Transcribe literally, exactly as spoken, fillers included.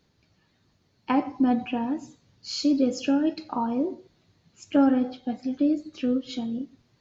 At Madras, she destroyed oil storage facilities through shelling.